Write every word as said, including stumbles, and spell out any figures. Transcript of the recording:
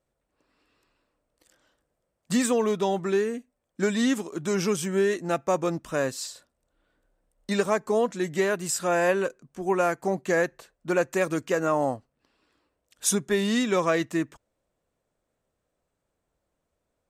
Disons-le d'emblée, le livre de Josué n'a pas bonne presse. Il raconte les guerres d'Israël pour la conquête de la terre de Canaan. Ce pays leur a été